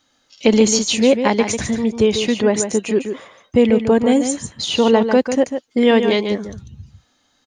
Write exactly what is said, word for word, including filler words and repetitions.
Elle est située à l'extrémité sud-ouest du Péloponnèse, sur la côte ionienne.